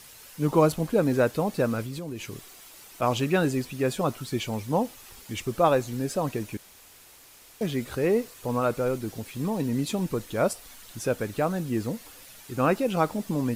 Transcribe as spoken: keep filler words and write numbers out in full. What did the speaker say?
ne correspond plus à mes attentes et à ma vision des choses. Alors j'ai bien des explications à tous ces changements, mais je peux pas résumer ça en quelques minutes. J'ai créé, pendant la période de confinement, une émission de podcast qui s'appelle Carnet de liaison, et dans laquelle je raconte mon métier.